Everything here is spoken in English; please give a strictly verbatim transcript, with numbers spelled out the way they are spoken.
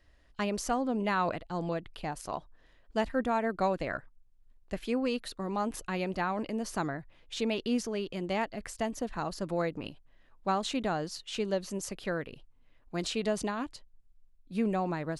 I am seldom now at Elmwood Castle. Let her daughter go there. The few weeks or months I am down in the summer, she may easily in that extensive house avoid me. While she does, she lives in security. When she does not, you know my resolution.